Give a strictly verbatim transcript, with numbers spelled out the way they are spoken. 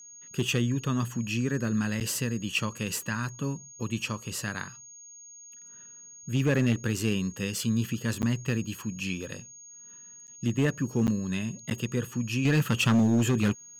che ci aiutano a fuggire dal malessere di ciò che è stato o di ciò che sarà. Vivere nel presente significa smettere di fuggire. L'idea più comune è che per fuggire facciamo uso di alcuni